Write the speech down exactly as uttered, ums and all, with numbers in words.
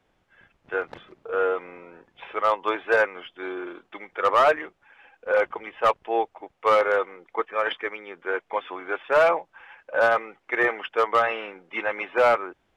Portanto, um, serão dois anos de, de muito trabalho, uh, como disse há pouco, para um, continuar este caminho da consolidação. Um, queremos também dinamizar